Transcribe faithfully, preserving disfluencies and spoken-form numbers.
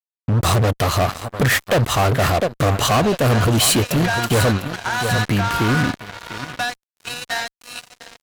भवतः पृष्ठभागः प्रभावितः भविष्यति इत्यहं बिभेमि।